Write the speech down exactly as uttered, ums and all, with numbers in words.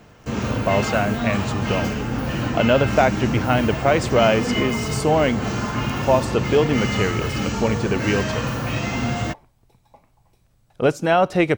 Baoshan and Zhudong. Another factor behind the price rise is the soaring cost of building materials, according to the realtor. Let's now take a